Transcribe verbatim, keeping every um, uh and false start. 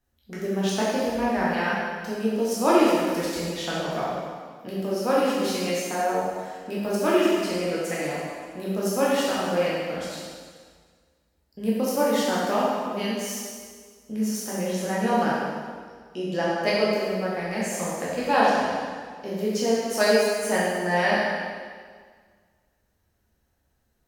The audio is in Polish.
Gdy masz takie wymagania, to nie pozwolisz, by ktoś Cię nie szanował. Nie pozwolisz, by się nie starał. Nie pozwolisz, by Cię nie doceniał. Nie pozwolisz na obojętność. Nie pozwolisz na to, więc nie zostaniesz zraniona. I dlatego te wymagania są takie ważne. Wiecie, co jest cenne?